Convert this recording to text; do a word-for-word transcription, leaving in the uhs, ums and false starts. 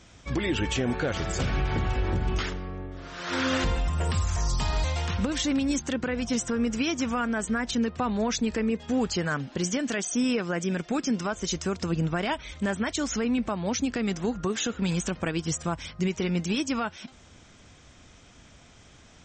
Ближе, чем кажется. Бывшие министры правительства Медведева назначены помощниками Путина. Президент России Владимир Путин двадцать четвёртого января назначил своими помощниками двух бывших министров правительства Дмитрия Медведева